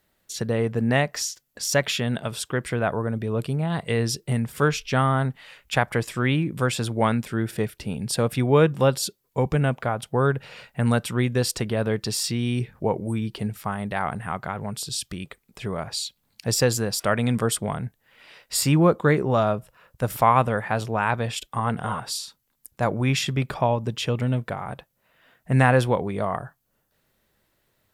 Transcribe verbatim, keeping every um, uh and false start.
today. The next section of scripture that we're going to be looking at is in First John chapter three, verses one through fifteen. So if you would, let's open up God's word and let's read this together to see what we can find out and how God wants to speak through us. It says this, starting in verse one, "See what great love the Father has lavished on us, that we should be called the children of God, and that is what we are.